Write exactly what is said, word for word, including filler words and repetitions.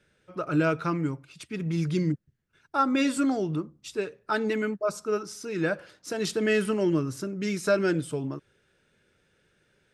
alakam yok. Hiçbir bilgim yok. Ha, mezun oldum. İşte annemin baskısıyla sen işte mezun olmalısın, bilgisayar mühendisi olmalısın.